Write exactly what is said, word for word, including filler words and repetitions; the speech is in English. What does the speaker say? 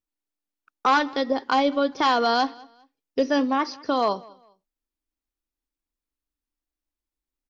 Under the Eiffel Tower is a magical.